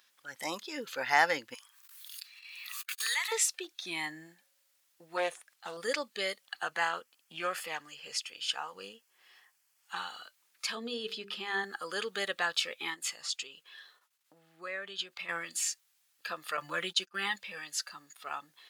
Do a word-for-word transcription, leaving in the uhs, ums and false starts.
Well, thank you for having me. Let us begin with a little bit about your family history, shall we? Uh, tell me, if you can, a little bit about your ancestry. Where did your parents come from? Where did your grandparents come from?